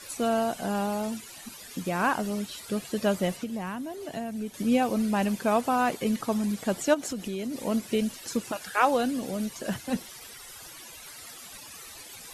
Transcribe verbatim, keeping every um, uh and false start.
äh, ja, also ich durfte da sehr viel lernen, äh, mit mir und meinem Körper in Kommunikation zu gehen und dem zu vertrauen und äh,